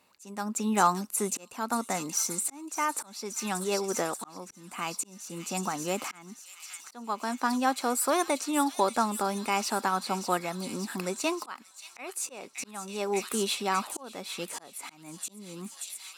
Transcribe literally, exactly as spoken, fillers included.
京东金融、字节跳动等十三家从事金融业务的网络平台进行监管约谈。中国官方要求所有的金融活动都应该受到中国人民银行的监管，而且金融业务必须要获得许可才能经营。